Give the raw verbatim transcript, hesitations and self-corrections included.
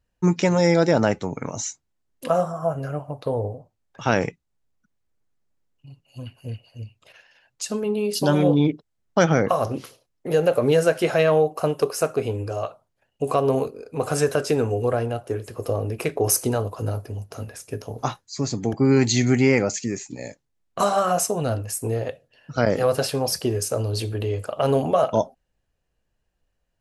向けの映画ではないと思います。ああ、なるほど。はい。うんうんうん。ちなみに、ちその、なみに、はいはい。あ、いや、なんか宮崎駿監督作品が、他の、まあ、風立ちぬもご覧になってるってことなので、結構お好きなのかなって思ったんですけど。あ、そうですね。僕、ジブリ映画好きですね。ああ、そうなんですね。いや、はい。私も好きです。あの、ジブリ映画。あの、まあ、あ、